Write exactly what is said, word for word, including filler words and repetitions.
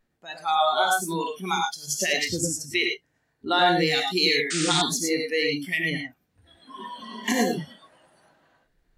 But I'll ask them all to come up to the stage because it's a bit lonely up here. It reminds me of being Premier.